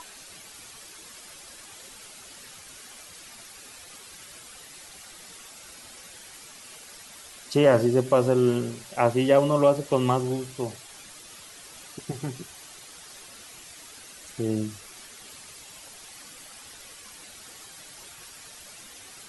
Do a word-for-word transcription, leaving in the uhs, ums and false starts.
Sí, así se pasa el, así ya uno lo hace con más gusto. Sí.